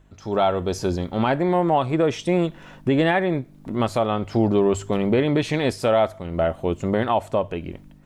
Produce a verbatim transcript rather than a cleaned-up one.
توره رو بسازین. اومدین ما ماهی داشتین دیگه، نرین مثلا تور درست کنین، برین بشین استراحت کنین برای خودتون، برین آفتاب بگیرین.